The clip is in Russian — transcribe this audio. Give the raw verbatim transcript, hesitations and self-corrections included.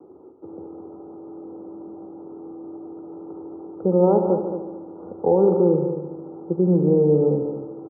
Пилатес с Ольгой Ренеевой.